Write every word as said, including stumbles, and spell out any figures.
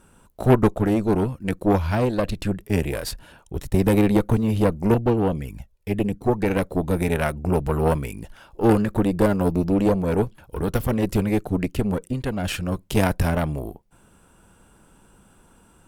Kũndũ kũrĩ igũrũ nĩkuo high latitude areas gũtiteithagĩrĩria kũnyihia global warming, ĩndĩ nĩ kuongerera kuongagĩrĩra global warming. Ũũ nĩ kũringana na ũthuthuria mwerũ ũrĩa ũtabanĩtio nĩ gĩkundi kĩmwe international kĩa ataaramu.